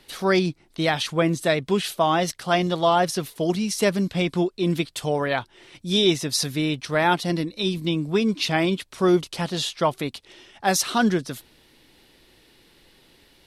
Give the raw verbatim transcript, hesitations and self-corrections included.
Three, the Ash Wednesday bushfires claimed the lives of forty-seven people in Victoria. Years of severe drought and an evening wind change proved catastrophic, as hundreds of